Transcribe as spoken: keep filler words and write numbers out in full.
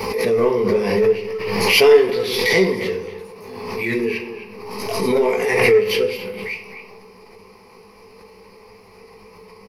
their own values, scientists tend to use more accurate systems.